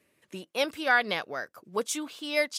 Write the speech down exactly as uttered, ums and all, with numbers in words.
The N P R Network, what you hear